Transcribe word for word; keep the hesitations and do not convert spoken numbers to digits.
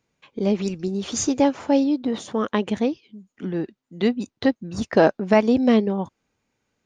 La ville bénéficie d'un foyer de soins agréé, le Tobique Valley Manor.